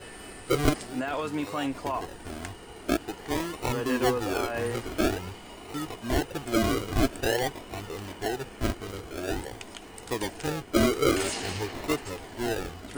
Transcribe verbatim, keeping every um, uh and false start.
And that was me playing Claw. What I did was I...